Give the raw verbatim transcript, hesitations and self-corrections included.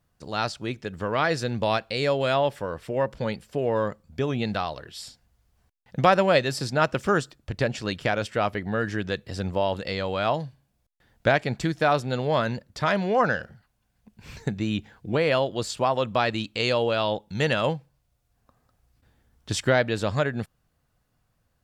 last week that Verizon bought A O L for four point four billion dollars. And by the way, this is not the first potentially catastrophic merger that has involved A O L. Back in two thousand one, Time Warner, the whale, was swallowed by the A O L minnow, described as one hundred